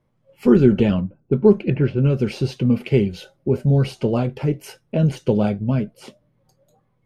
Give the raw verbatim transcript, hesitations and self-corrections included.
Further down, the brook enters another system of caves, with more stalactites and stalagmites.